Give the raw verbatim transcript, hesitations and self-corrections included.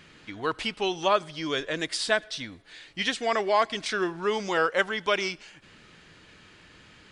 where people love you and accept you. You just want to walk into a room where everybody